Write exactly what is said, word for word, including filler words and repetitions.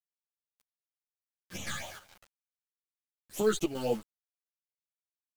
First of all,